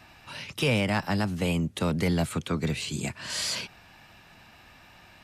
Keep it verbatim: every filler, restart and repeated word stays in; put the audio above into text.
che era all'avvento della fotografia.